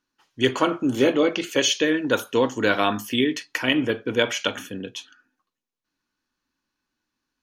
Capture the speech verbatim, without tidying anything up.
Wir konnten sehr deutlich feststellen, dass dort, wo der Rahmen fehlt, kein Wettbewerb stattfindet.